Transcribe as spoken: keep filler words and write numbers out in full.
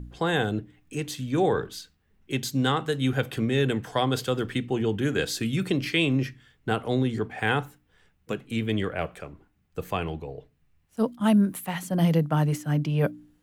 plan, it's yours. It's not that you have committed and promised other people you'll do this. So you can change not only your path, but even your outcome, the final goal. So I'm fascinated by this idea